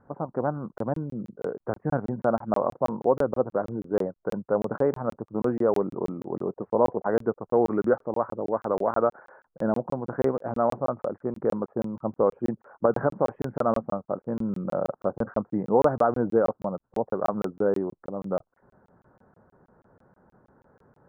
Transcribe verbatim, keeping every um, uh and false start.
اصلا كمان كمان تلاتين اربعين سنه احنا اصلا وضع البلد هيبقى عامل ازاي؟ انت انت متخيل احنا التكنولوجيا وال... وال... والاتصالات والحاجات دي، التطور اللي بيحصل واحده وواحده وواحده. انا ممكن متخيل احنا مثلا في ألفين كام ألفين وخمسة وعشرين بعد خمسة وعشرين سنه مثلا في ألفين في ألفين وخمسين الوضع هيبقى عامل ازاي؟ اصلا الاتصالات هيبقى عامله ازاي والكلام ده.